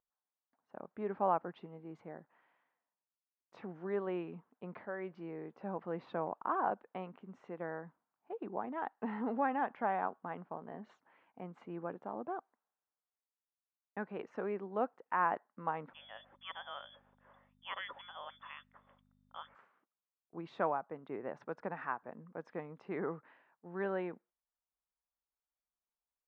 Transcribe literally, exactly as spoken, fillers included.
So beautiful opportunities here to really encourage you to hopefully show up and consider, hey, why not? Why not try out mindfulness and see what it's all about? Okay, so we looked at mindfulness. We show up and do this. What's going to happen? What's going to really